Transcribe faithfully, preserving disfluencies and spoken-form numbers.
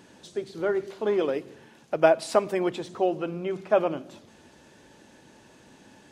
It speaks very clearly about something which is called the New Covenant.